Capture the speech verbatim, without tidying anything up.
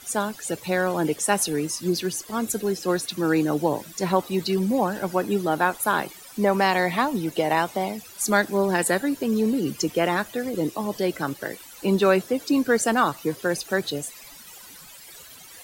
Socks, apparel, and accessories use responsibly sourced merino wool to help you do more of what you love outside. No matter how you get out there, Smartwool has everything you need to get after it in all-day comfort. Enjoy fifteen percent off your first purchase